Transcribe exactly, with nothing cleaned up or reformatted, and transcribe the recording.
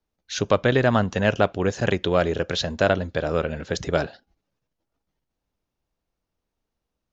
Su papel era mantener la pureza ritual y representar al emperador en el festival.